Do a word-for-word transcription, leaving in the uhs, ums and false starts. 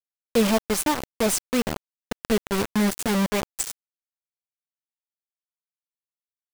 They had resolved as freedom could be in some ways.